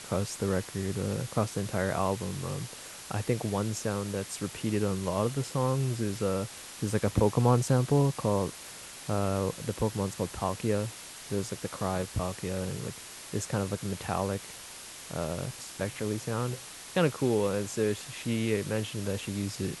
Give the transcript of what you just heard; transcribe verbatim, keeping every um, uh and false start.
across the record, uh, across the entire album. Um, I think one sound that's repeated on a lot of the songs is uh is like a Pokemon sample called uh the Pokemon's called Palkia. There's like the cry of Palkia, and like this kind of like metallic, uh, spectrally sound. Kind of cool. And so she mentioned that she used it